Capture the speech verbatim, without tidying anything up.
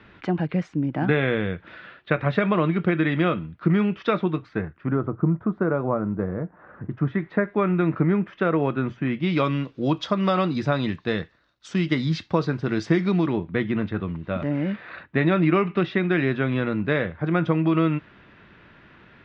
입장 밝혔습니다. 네. 자, 다시 한번 언급해드리면 금융투자소득세, 줄여서 금투세라고 하는데 주식, 채권 등 금융투자로 얻은 수익이 연 오천만 원 이상일 때 수익의 이십 퍼센트를 세금으로 매기는 제도입니다. 네. 내년 일월부터 시행될 예정이었는데 하지만 정부는